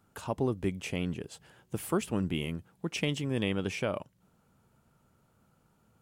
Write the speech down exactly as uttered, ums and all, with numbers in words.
a couple of big changes. The first one being, we're changing the name of the show.